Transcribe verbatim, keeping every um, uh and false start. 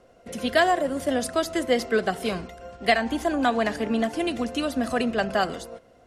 Certificadas reducen los costes de explotación, garantizan una buena germinación y cultivos mejor implantados,